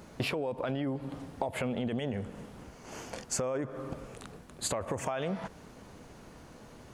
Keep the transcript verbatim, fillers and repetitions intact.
show up a new option in the menu. So you start profiling.